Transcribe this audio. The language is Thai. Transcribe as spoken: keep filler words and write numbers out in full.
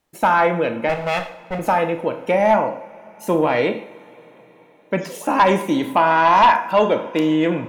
ทรายเหมือนกันนะเป็นทรายในขวดแก้วสวยเป็นทรายสีฟ้าเข้ากับธีม